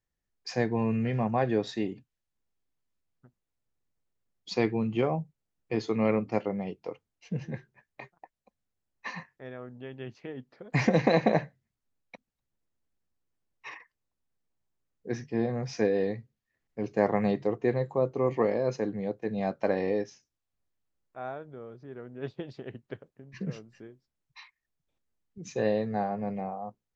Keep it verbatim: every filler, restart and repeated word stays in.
Según mi mamá, yo sí. Según yo, eso no era un Terrenator. Era un Generator. Es que no sé. El Terrenator tiene cuatro ruedas, el mío tenía tres. Ah, no, si era un Generator, entonces. Sí, no, no, no.